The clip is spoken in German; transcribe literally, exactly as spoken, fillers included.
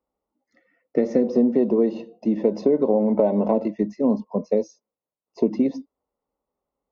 Deshalb sind wir durch die Verzögerungen beim Ratifizierungsprozess zutiefst